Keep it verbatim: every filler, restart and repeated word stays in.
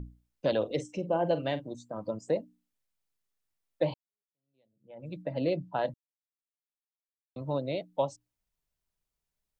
चलो इसके बाद अब मैं पूछता हूँ तुमसे। पहले इंडियन यानी कि पहले भारतीयों ने ऑस-